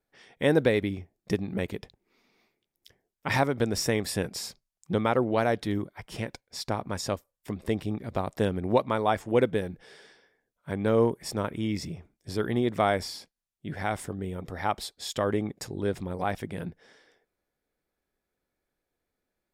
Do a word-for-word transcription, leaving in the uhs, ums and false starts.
and the baby didn't make it. I haven't been the same since. No matter what I do, I can't stop myself from thinking about them and what my life would have been. I know it's not easy. Is there any advice you have for me on perhaps starting to live my life again?